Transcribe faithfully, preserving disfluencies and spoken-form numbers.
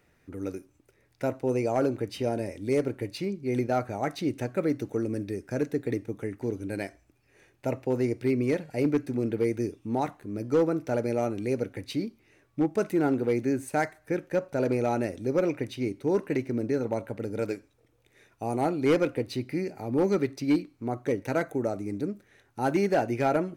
கொண்டுள்ளது. தற்போதைய ஆளும் கட்சியான லேபர் கட்சி எளிதாக ஆட்சியை தக்க வைத்துக் கொள்ளும் என்று கருத்து கணிப்புகள் கூறுகின்றன. தற்போதைய பிரீமியர் ஐம்பத்தி மூன்று வயது மார்க் மெகோவன் தலைமையிலான லேபர் கட்சி முப்பத்தி நான்கு வயது சாக் கிர்கப் தலைமையிலான லிபரல் கட்சியை தோற்கடிக்கும் என்று எதிர்பார்க்கப்படுகிறது. ஆனால் லேபர் கட்சிக்கு அமோக வெற்றியை மக்கள் தரக்கூடாது என்றும் அதீத அதிகாரம்